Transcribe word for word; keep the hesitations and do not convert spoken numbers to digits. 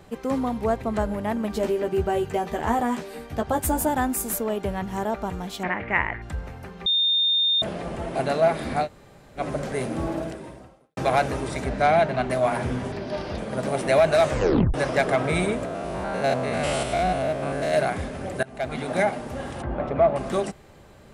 itu membuat pembangunan menjadi lebih baik dan terarah, tepat sasaran sesuai dengan harapan masyarakat. Adalah hal yang penting. Bahan diskusi kita dengan Dewan. Karena tugas Dewan adalah kerja kami daerah, dan kami juga mencoba untuk